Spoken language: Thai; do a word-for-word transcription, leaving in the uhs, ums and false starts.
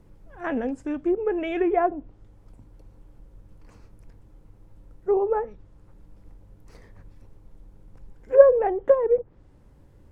อ่านหนังสือพิมพ์วันนี้หรือยังรู้ไหมเรื่องนั้นกลายเป็น